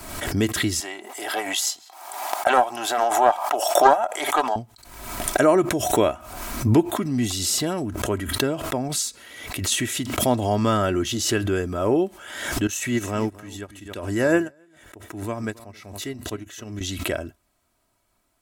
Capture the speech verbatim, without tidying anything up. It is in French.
maîtrisé et réussi. Alors nous allons voir pourquoi et comment. Alors le pourquoi. Beaucoup de musiciens ou de producteurs pensent qu'il suffit de prendre en main un logiciel de M A O, de suivre un ou plusieurs tutoriels pour pouvoir mettre en chantier une production musicale.